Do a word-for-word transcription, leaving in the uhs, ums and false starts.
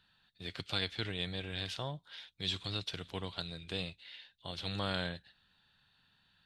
이제 급하게 표를 예매를 해서 뮤직 콘서트를 보러 갔는데, 어, 정말